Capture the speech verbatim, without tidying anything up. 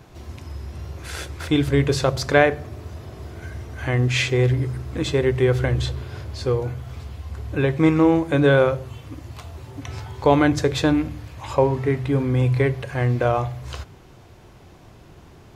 feel free to subscribe and share share it to your friends. So let me know in the comment section how did you make it, and uh,